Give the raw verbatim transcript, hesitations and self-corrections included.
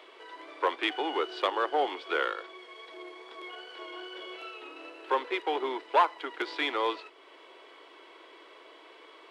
From people with summer homes there. From people who flock to casinos